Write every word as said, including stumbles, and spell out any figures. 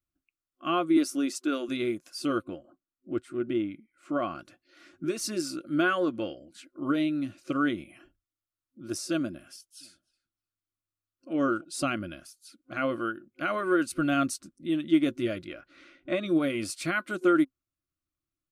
Obviously still the eighth circle, which would be fraud. This is Malibulge, ring three. The Simonists. Or Simonists. However, however it's pronounced, you, you get the idea. Anyways, chapter thirty...